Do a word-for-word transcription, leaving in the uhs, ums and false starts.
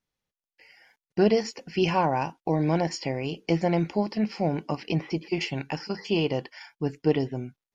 Buddhist vihara or monastery is an important form of institution associated with Buddhism.